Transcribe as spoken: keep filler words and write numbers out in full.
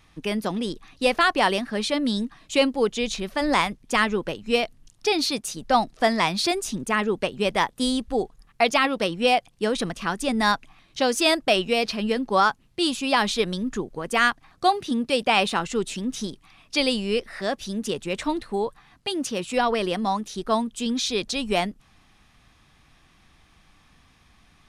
跟总理也发表联合声明，宣布支持芬兰加入北约，正式启动芬兰申请加入北约的第一步。而加入北约有什么条件呢？首先，北约成员国必须要是民主国家，公平对待少数群体，致力于和平解决冲突，并且需要为联盟提供军事支援。